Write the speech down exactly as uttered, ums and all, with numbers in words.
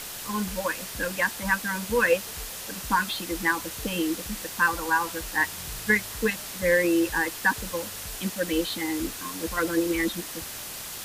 own voice. So yes, they have their own voice, but the song sheet is now the same because the cloud allows us that very quick, very uh, accessible information um, with our learning management system.